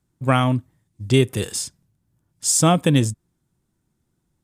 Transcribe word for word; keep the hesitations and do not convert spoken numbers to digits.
Brown did this. Something is